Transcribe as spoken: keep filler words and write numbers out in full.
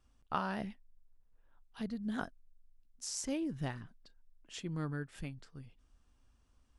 I... I did not say that, she murmured faintly.